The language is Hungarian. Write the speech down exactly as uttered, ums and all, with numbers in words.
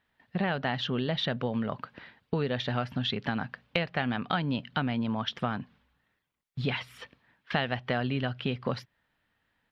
Ráadásul le se bomlok, újra se hasznosítanak. Értelmem annyi, amennyi most van. Yes! Felvette a lila kékoszt.